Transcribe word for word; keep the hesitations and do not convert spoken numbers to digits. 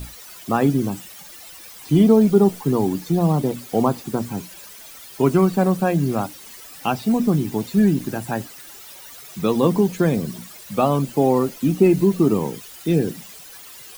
参ります。黄色いブロックの内側でお待ちください。ご乗車の際には、足元にご注意ください。The local train bound for Ikebukuro is